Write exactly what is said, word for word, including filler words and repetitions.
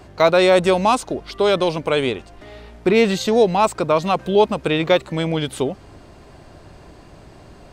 Когда я одел маску, что я должен проверить? Прежде всего, маска должна плотно прилегать к моему лицу.